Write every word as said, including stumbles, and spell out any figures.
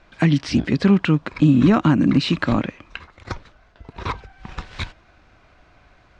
Alicji Pietruczuk i Joanny Sikory.